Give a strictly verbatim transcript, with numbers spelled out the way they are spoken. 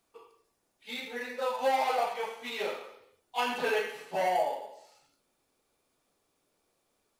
Keep hitting the wall of your fear until it falls.